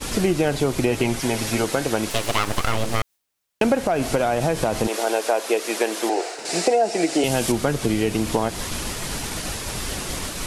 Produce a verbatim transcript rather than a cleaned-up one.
बीजेंट show की ratings में भी जीरो पॉइंट वन की गिरावट आई है। नंबर फाइव पर आया है साथ निभाना साथिया सीजन टू, जिसने हासिल किए हैं two point three rating point.